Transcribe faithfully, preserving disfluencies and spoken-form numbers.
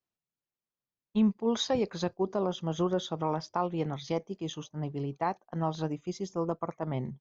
Impulsa i executa les mesures sobre l'estalvi energètic i sostenibilitat en els edificis del Departament.